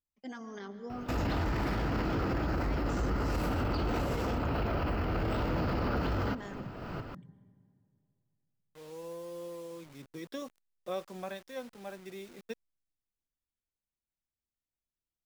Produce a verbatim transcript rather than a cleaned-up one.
Itu nabung-nabung terus guys baru. Oh gitu. Itu uh, kemarin itu yang kemarin jadi